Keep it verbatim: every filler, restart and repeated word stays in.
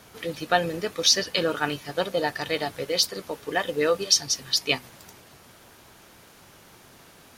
principalmente por ser el organizador de la carrera pedestre popular Beovia-San Sebastián.